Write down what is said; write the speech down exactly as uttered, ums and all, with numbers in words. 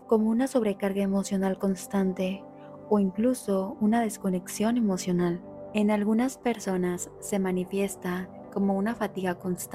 como una sobrecarga emocional constante o incluso una desconexión emocional. En algunas personas se manifiesta como una fatiga constante